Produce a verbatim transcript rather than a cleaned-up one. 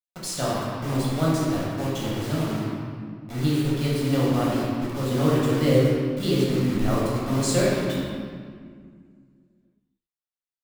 Star was once an unfortunate of his own, and he forgives nobody because in order to live, he has been compelled to become a servant.